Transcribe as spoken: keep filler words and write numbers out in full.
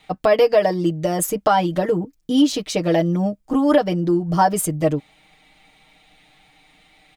ಪಡೆಗಳಲ್ಲಿದ್ದ ಸಿಪಾಯಿಗಳು ಈ ಶಿಕ್ಷೆಗಳನ್ನು ಕ್ರೂರವೆಂದು ಭಾವಿಸಿದ್ದರು.